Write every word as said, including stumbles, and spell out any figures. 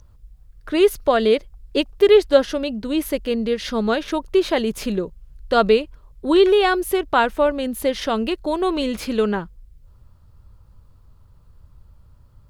Chris পলের একতিরিশ দশমিক দুই সেকেন্ডের সময় শক্তিশালী ছিল, তবে উইলিয়ামসের পারফরম্যান্সের সঙ্গে কোনও মিল ছিল না।